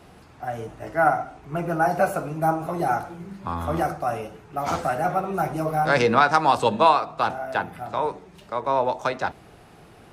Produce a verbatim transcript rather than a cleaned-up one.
ไอ้แต่ก็ไม่เป็นไรถ้าสมิงดำเขาอยากเขาอยากต่อยเราก็ต่อยได้เพราะน้ำหนักเดียวกันก็เห็นว่าถ้าเหมาะสมก็ตัดจัดเขาก็ก็ค่อยจัด